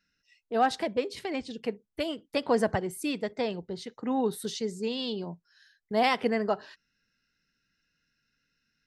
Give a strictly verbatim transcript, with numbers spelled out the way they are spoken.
Eu acho que é bem diferente do que tem, tem coisa parecida? Tem o peixe cru, sushizinho, né? Aquele negócio.